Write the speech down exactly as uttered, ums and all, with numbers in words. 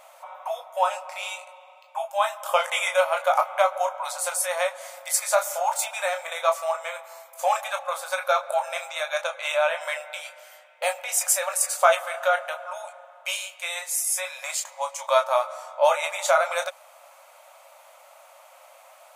Two point three two point thirty gigahertz का octa core processor से है। इसके साथ फोर जीबी रैम मिलेगा फोन में। फोन के जो प्रोसेसर का कोड नेम दिया गया था A R M N T M T six seven six five का डब्ल्यू पी के से लिस्ट हो चुका था और ये भी इशारा मिला था